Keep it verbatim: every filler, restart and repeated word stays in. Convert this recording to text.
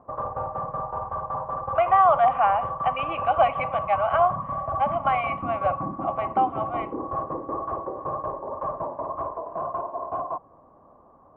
ไม่เน่านะคะอันนี้หญิงก็เคยคิดเหมือนกันว่าเอ้าแล้วทำไมทำไมแบบเอาไปต้มแล้วไม่